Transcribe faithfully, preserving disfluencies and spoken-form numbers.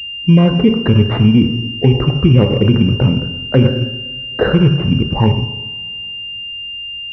Market ꯀꯔꯦꯛꯁꯟꯒꯤ ꯑꯣꯏꯊꯣꯛꯄ ꯌꯥꯕ ꯑꯗꯨꯒꯤ ꯃꯇꯥꯡꯗ ꯑꯩ ꯈꯔ ꯊꯤꯕ ꯐꯥꯎꯏ꯫